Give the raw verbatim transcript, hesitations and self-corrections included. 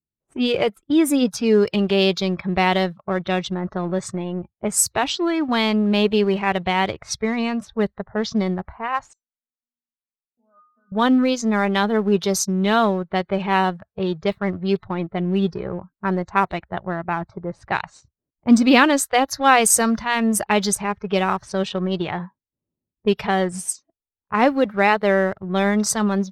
See, it's easy to engage in combative or judgmental listening, especially when maybe we had a bad experience with the person in the past. One reason or another, we just know that they have a different viewpoint than we do on the topic that we're about to discuss. And to be honest, that's why sometimes I just have to get off social media, because I would rather learn someone's